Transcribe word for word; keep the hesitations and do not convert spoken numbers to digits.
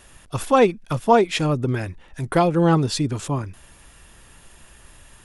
"A fight! A fight!" shouted the men, and crowded around to see the fun.